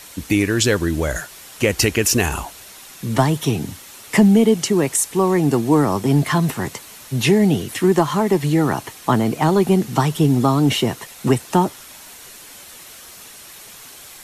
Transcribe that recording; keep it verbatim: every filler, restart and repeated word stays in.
Theaters everywhere. Get tickets now. Viking, committed to exploring the world in comfort. Journey through the heart of Europe on an elegant Viking longship with thought